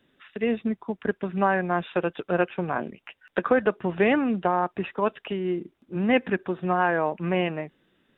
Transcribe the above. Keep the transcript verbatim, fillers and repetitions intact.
v strežniku prepoznajo naš rač- računalnik. Takoj da povem, da piškotki ne prepoznajo mene